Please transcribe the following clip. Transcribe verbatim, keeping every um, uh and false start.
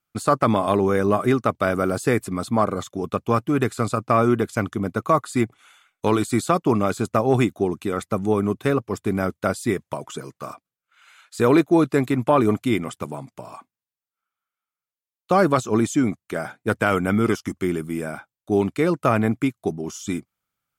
satama-alueella iltapäivällä seitsemäs marraskuuta tuhatyhdeksänsataayhdeksänkymmentäkaksi olisi satunnaisesta ohikulkijasta voinut helposti näyttää sieppaukselta. Se oli kuitenkin paljon kiinnostavampaa. Taivas oli synkkä ja täynnä myrskypilviä, kun keltainen pikkubussi,